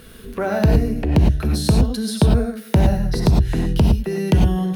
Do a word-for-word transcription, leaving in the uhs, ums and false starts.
bright. Consultants work fast. Keep it on